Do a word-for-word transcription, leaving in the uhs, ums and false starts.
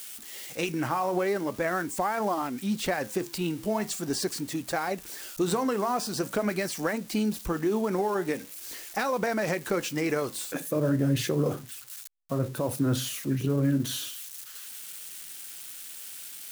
Aiden Holloway and LeBaron Philon each had fifteen points for the six and two Tide, whose only losses have come against ranked teams Purdue and Oregon. Alabama head coach Nate Oates. I thought our guys showed a lot of toughness, resilience.